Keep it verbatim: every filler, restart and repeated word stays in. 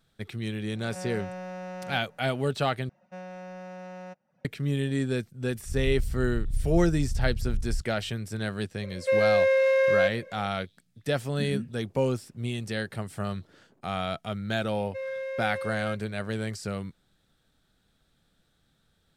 the community, and us here. Uh, uh, we're talking a community that that's safe for for these types of discussions and everything as well, right? Uh, definitely, mm-hmm. like both me and Derek come from uh, a metal background and everything, so